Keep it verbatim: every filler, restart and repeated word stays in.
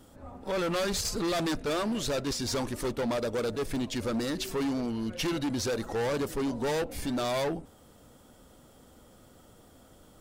Olha, nós lamentamos a decisão que foi tomada agora definitivamente, foi um tiro de misericórdia, foi o golpe final.